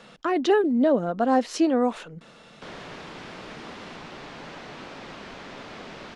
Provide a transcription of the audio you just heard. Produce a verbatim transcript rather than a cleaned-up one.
I don't know her, but I've seen her often.